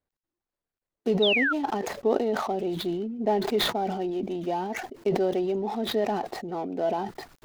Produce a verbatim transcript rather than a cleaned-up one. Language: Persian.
اداره اتباع خارجی در کشورهای دیگر اداره مهاجرت نام دارد.